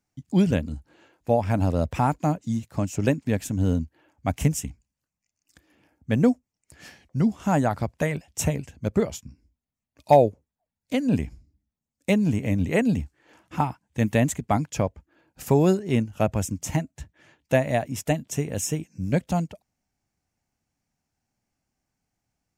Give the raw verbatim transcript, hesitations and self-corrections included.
i udlandet, hvor han har været partner i konsulentvirksomheden McKinsey. Men nu, nu har Jakob Dahl talt med Børsen. Og endelig, endelig, endelig, endelig har den danske banktop fået en repræsentant, der er i stand til at se nøgternt